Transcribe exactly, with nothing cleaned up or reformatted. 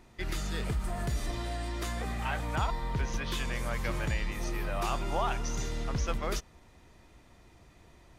eighty-six. I'm not positioning like I'm an A D C though. I'm Lux. I'm supposed to